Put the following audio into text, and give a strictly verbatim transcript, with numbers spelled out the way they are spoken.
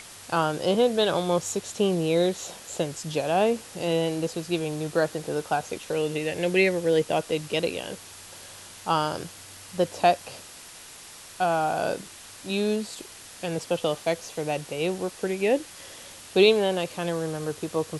Um, it had been almost sixteen years since Jedi, and this was giving new breath into the classic trilogy that nobody ever really thought they'd get again. Um, the tech uh, used and the special effects for that day were pretty good, but even then I kind of remember people complaining